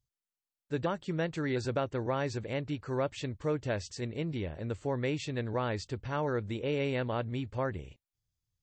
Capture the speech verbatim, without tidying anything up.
The documentary is about the rise of anti-corruption protests in India and the formation and rise to power of the Aam Aadmi Party.